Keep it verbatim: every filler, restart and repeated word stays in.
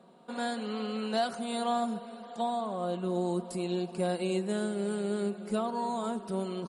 النخرة قالوا تلك إذا كرة